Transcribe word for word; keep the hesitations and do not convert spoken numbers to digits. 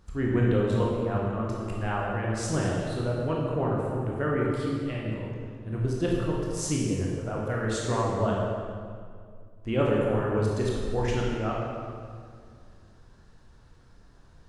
Three windows looking out onto the canal ran aslant, so that one corner formed a very acute angle, and it was difficult to see in it without very strong light. The other corner was disproportionately up.